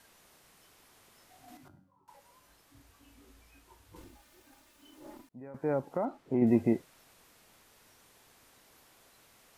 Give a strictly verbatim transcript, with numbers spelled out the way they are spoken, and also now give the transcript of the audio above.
यहाँ पे आपका ये देखिए